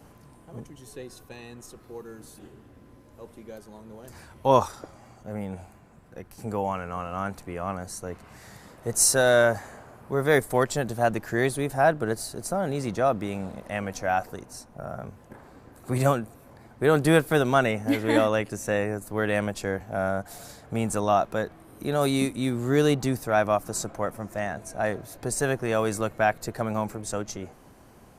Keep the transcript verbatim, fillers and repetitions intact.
How much would you say fans, supporters helped you guys along the way? Oh, I mean, it can go on and on and on, to be honest. Like, it's uh, we're very fortunate to have had the careers we've had, but it's it's not an easy job being amateur athletes. Um, we don't we don't do it for the money, as we all like to say. That's the word amateur uh, means a lot, but you know, you you really do thrive off the support from fans. I specifically always look back to coming home from Sochi.